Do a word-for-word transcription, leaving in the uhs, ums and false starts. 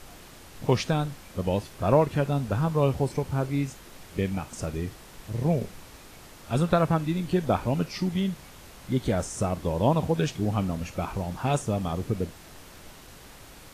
کشتند و باز فرار کردند به همراه خسرو پرویز به مقصد روم. از اون طرف هم دیدیم که بهرام چوبین یکی از سرداران خودش که او هم نامش بهرام هست و معروف به